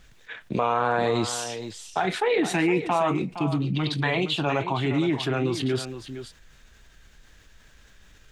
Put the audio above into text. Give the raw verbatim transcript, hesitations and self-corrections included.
Mas aí foi isso, aí tá tudo muito bem, tirando a correria, tirando os meus